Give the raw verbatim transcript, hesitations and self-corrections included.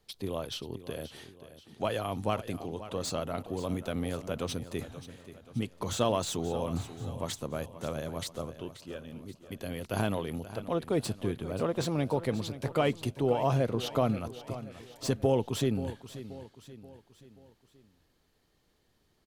tilaisuuteen. Vajaan vartin kuluttua saadaan kuulla, mitä mieltä dosentti Mikko Salasuu on vastaväittävä ja vastaava tutkija, niin mitä mieltä hän oli, mutta oletko itse tyytyväinen? Oliko semmoinen kokemus, että kaikki tuo aherrus kannatti, se polku sinne?